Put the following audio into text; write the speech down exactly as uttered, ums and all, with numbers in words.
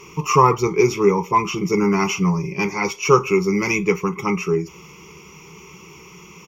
All Tribes of Israel functions internationally and has churches in many different countries.